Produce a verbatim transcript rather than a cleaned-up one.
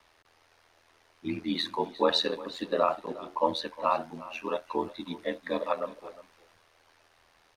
Il disco può essere considerato un concept album sui racconti di Edgar Allan Poe.